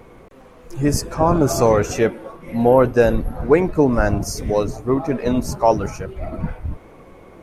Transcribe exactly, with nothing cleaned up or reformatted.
His connoisseurship, more than Winckelmann's, was rooted in scholarship.